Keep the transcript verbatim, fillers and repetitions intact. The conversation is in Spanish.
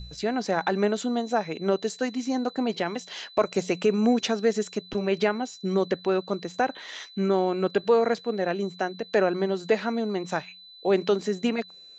O sea, al menos un mensaje. No te estoy diciendo que me llames porque sé que muchas veces que tú me llamas no te puedo contestar, no, no te puedo responder al instante, pero al menos déjame un mensaje. O entonces dime.